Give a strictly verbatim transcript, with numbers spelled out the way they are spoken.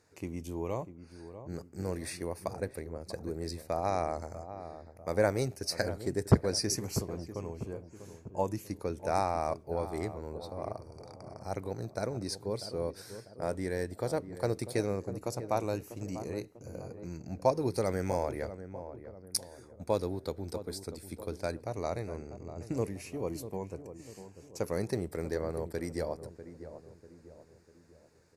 che vi giuro, no, non riuscivo a fare prima, cioè due mesi fa, ma veramente, cioè, lo chiedete a qualsiasi persona che mi conosce, ho difficoltà, o avevo, non lo so, a argomentare un discorso, a dire di cosa, quando ti chiedono di cosa parla il film di ieri, eh, un po' dovuto alla memoria, un po' dovuto appunto a questa difficoltà di parlare, non, non riuscivo a rispondere, cioè probabilmente mi prendevano per idiota.